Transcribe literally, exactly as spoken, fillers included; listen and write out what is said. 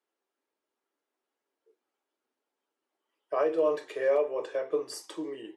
I don't care what happens to me.